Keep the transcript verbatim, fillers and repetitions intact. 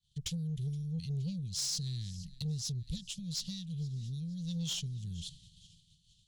returned home, and he was sad, and his impetuous head hung lower than his shoulders.